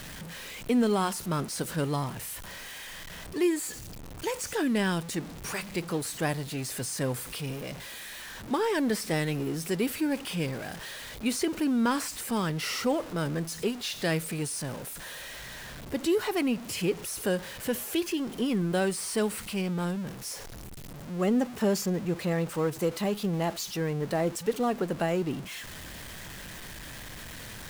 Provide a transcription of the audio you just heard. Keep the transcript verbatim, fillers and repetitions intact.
in the last months of her life. Liz, let's go now to practical strategies for self-care. My understanding is that if you're a carer, you simply must find short moments each day for yourself. But do you have any tips for, for fitting in those self-care moments? When the person that you're caring for, if they're taking naps during the day, it's a bit like with a baby.